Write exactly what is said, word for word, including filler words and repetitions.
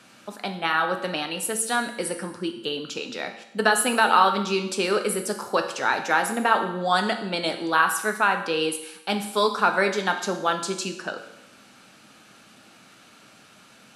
And now with the Mani system is a complete game changer. The best thing about Olive and June too is it's a quick dry. It dries in about one minute, lasts for five days, and full coverage in up to one to two coats.